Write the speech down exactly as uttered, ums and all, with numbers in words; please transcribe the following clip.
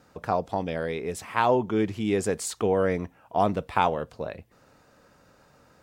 Kyle Palmieri is how good he is at scoring on the power play.